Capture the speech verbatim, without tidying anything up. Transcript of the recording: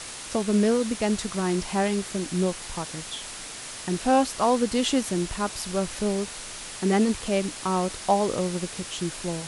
So the mill began to grind herrings and milk pottage. And first all the dishes and tubs were filled, and then it came out all over the kitchen floor.